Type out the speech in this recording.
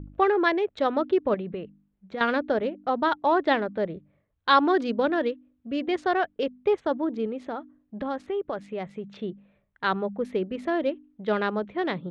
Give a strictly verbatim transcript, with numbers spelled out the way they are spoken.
ଆପଣମାନେ ଚମକି ପଡ଼ିବେ, ଜାଣତରେ ଅବା ଅଜାଣତରେ ଆମ ଜୀବନରେ ବିଦେଶର ଏତେ ସବୁ ଜିନିଷ ଧସେଇ ପଶି ଆସିଛି, ଆମକୁ ସେ ବିଷୟରେ ଜଣା ମଧ୍ୟ ନାହିଁ।